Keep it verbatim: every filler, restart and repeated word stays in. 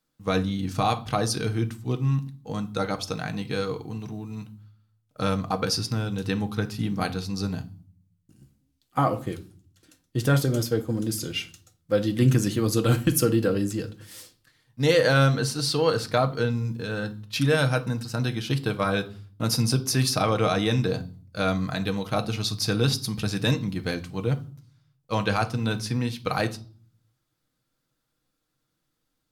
weil die Fahrpreise erhöht wurden und da gab es dann einige Unruhen. Ähm, aber es ist eine, eine Demokratie im weitesten Sinne. Ah, okay. Ich dachte immer, es wäre kommunistisch, weil die Linke sich immer so damit solidarisiert. Nee, ähm, es ist so, es gab in äh, Chile hat eine interessante Geschichte, weil neunzehnhundertsiebzig Salvador Allende, ähm, ein demokratischer Sozialist, zum Präsidenten gewählt wurde. Und er hatte eine ziemlich breit